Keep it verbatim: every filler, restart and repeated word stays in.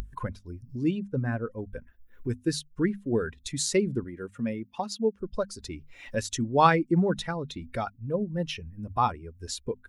Consequently, leave the matter open, with this brief word to save the reader from a possible perplexity as to why immortality got no mention in the body of this book.